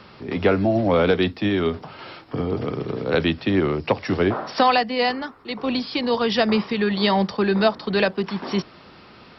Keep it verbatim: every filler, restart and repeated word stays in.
Également, elle avait été, euh, euh, elle avait été euh, torturée. Sans l'A D N, les policiers n'auraient jamais fait le lien entre le meurtre de la petite Cécile